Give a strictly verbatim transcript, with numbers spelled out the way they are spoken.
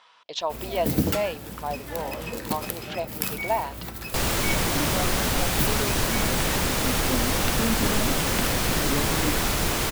It shall be as you say, replied the Lord, on whom friend will be glad.